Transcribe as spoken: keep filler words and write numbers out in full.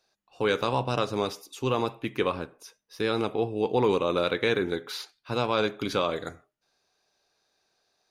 Hoia tavapärasemast suuremat pikivahet, see annab ohu olukorrale reageerimiseks hädavajalikku lisaaega.